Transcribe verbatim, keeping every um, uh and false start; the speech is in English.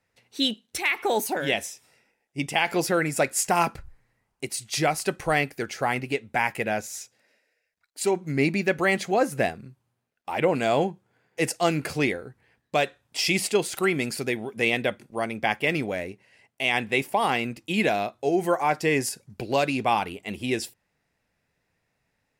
He tackles her. Yes. He tackles her and he's like, stop. It's just a prank. They're trying to get back at us. So maybe the branch was them. I don't know. It's unclear. But she's still screaming, so they they end up running back anyway. And they find Ida over Ate's bloody body. And he is